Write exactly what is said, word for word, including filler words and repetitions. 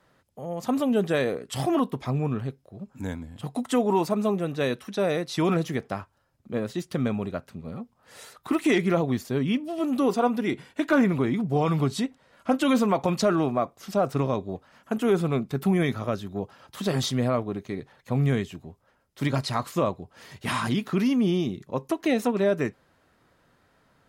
어, 삼성전자에 처음으로 또 방문을 했고 네네. 적극적으로 삼성전자에 투자에 지원을 해주겠다. 시스템 메모리 같은 거요. 그렇게 얘기를 하고 있어요. 이 부분도 사람들이 헷갈리는 거예요. 이거 뭐 하는 거지? 한쪽에서는 막 검찰로 막 수사 들어가고 한쪽에서는 대통령이 가가지고 투자 열심히 해라고 이렇게 격려해주고 둘이 같이 악수하고 야, 이 그림이 어떻게 해석을 해야 돼?